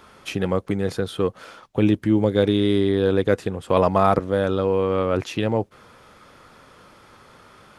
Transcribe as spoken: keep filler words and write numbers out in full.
cinema, quindi nel senso quelli più magari legati, non so, alla Marvel o al cinema.